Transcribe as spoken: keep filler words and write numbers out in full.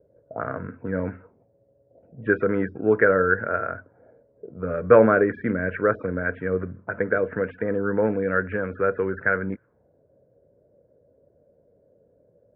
Um, you know, just, I mean, you look at our, uh, the Belmont A C match, wrestling match, you know, the, I think that was pretty much standing room only in our gym, so that's always kind of a neat